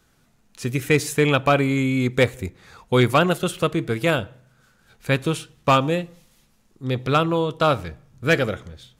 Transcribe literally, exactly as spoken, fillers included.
Σε τι θέση θέλει να πάρει παίχτη. Ο Ιβάν είναι αυτός που θα πει: παιδιά, φέτος πάμε με πλάνο τάδε. δέκα δραχμές.